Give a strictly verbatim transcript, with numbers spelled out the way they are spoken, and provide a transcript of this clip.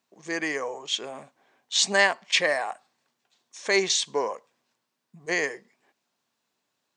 videos, uh, Snapchat, Facebook, big.